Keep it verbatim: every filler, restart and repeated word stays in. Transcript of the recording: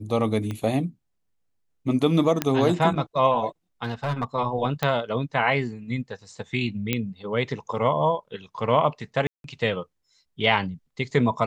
الدرجة دي، فاهم؟ من ضمن برضه انا هوايتي. فاهمك اه انا فاهمك اه هو انت لو انت عايز ان انت تستفيد من هوايه القراءه القراءه بتترجم كتابه، يعني بتكتب مقالات